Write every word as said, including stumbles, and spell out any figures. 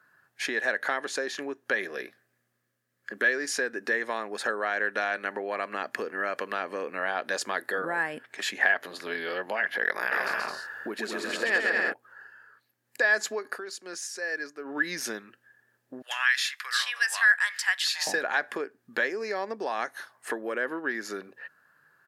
she had had a conversation with Bailey. And Bailey said that Da'Vonne was her ride or die. Number one, I'm not putting her up. I'm not voting her out. That's my girl. Right. Because she happens to be the other black chick in the house. Which is understandable. That's what Christmas said is the reason why she put her she on the block. She was her untouchable. She said, I put Bailey on the block for whatever reason.